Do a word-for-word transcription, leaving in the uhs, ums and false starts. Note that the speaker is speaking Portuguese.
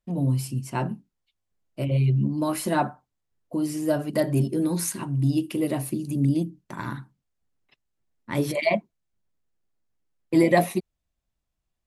bom, assim, sabe? É, mostra coisas da vida dele. Eu não sabia que ele era filho de militar. Aí já é, ele era filho.